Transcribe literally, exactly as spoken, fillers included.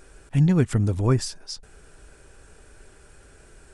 I knew it from the voices.